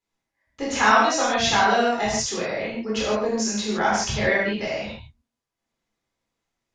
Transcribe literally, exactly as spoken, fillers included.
The town is on a shallow estuary which opens into Rosscarbery Bay.